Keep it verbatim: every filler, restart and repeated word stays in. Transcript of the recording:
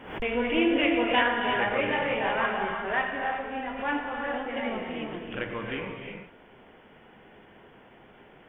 Recodín, recordando, la vela de la banda, ¿verdad que la cocina? ¿Cuántos dedos tiene encima? Recodín.